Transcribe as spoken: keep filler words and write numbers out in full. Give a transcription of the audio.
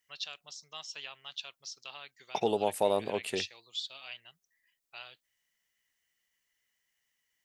Buna çarpmasındansa yandan çarpması daha güvenli. Koluma falan, okey. Bir şey olursa aynen. Ee,